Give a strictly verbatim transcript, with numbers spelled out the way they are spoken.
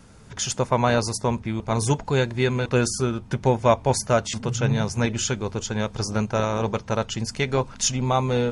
Krzysztofa Maja zastąpił pan Zupko, jak wiemy. To jest typowa postać otoczenia, z najbliższego otoczenia prezydenta Roberta Raczyńskiego, czyli mamy